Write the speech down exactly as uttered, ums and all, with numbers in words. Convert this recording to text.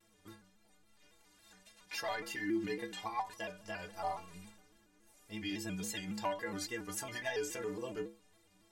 try to make a talk that, that um, maybe isn't the same talk I was given, but something that is sort of a little bit